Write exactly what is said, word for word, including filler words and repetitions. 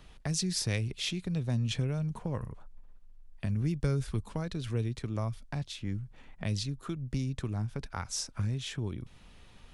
As you say, she can avenge her own quarrel. And we both were quite as ready to laugh at you as you could be to laugh at us, I assure you.